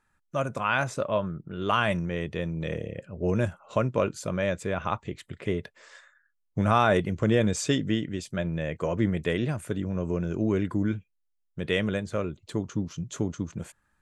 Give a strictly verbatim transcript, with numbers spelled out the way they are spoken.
når det drejer sig om legen med den øh, runde håndbold, som er til at harpiksplakat. Hun har et imponerende C V, hvis man øh, går op i medaljer, fordi hun har vundet O L-guld med damelandsholdet i to tusind, to tusind og fem.